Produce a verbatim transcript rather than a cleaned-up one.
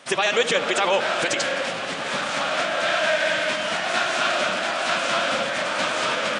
Bayern München, Pizarro, fertig.